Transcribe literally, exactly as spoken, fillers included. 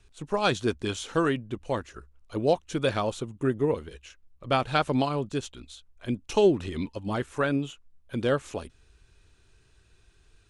Surprised at this hurried departure, I walked to the house of Grigorovitch, about half a mile distant, and told him of my friends and their flight.